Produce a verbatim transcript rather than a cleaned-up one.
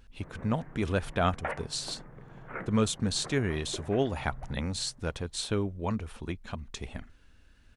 He could not be left out of this, the most mysterious of all the happenings that had so wonderfully come to him.